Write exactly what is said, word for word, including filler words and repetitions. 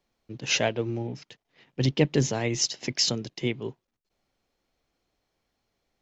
The shadow moved, but he kept his eyes fixed on the table.